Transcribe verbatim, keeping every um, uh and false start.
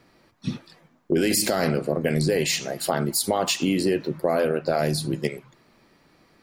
With this kind of organization, I find it's much easier to prioritize within